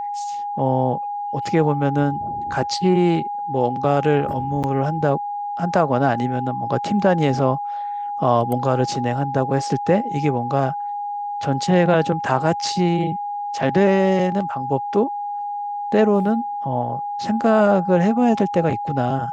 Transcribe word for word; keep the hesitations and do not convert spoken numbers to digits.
어, 어떻게 보면은 같이 뭔가를 업무를 한다, 한다거나 아니면은 뭔가 팀 단위에서 어, 뭔가를 진행한다고 했을 때 이게 뭔가 전체가 좀 다 같이 잘 되는 방법도 때로는 어, 생각을 해봐야 될 때가 있구나.